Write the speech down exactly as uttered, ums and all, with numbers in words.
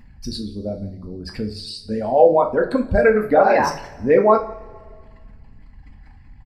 This is without many goalies because they all want, they're competitive guys. Oh, yeah. They want